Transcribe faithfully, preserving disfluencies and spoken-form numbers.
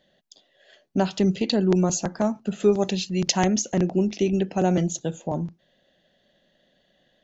Nach dem Peterloo-Massaker befürwortete die "Times" eine grundlegende Parlamentsreform.